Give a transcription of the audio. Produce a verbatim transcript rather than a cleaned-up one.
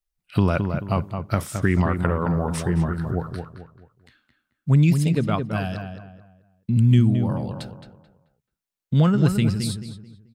let, let a, a, a free market or a more free market work. When you when think you about think that, that new world, world, one of the one things, things